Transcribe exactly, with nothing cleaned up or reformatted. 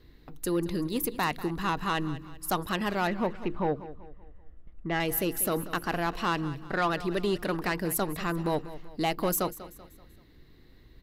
จนถึงยี่สิบแปดกุมภาพันธ์สองพันห้าร้อยหกสิบหกนายเสกสมอัครพันธ์รองอธิบดีกรมการขนส่งทางบกและโฆษก